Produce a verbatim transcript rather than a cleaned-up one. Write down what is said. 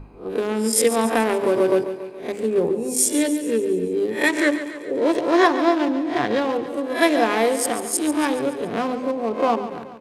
嗯，希望范围国还是有一些距离，但是我我想问问你想要就是未来想计划一个怎样的生活状态？